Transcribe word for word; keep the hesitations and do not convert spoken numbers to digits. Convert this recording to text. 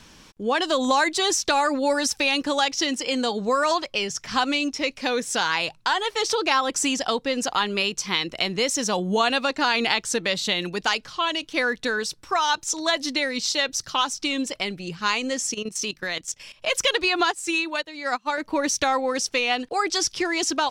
One of the largest Star Wars fan collections in the world is coming to Kosai. Unofficial Galaxies opens on May tenth, and this is a one-of-a-kind exhibition with iconic characters, props, legendary ships, costumes, and behind-the-scenes secrets. It's going to be a must-see whether you're a hardcore Star Wars fan or just curious about